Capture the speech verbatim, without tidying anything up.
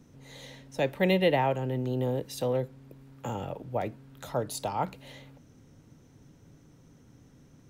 So I printed it out on a Neenah Stoller uh, white cardstock.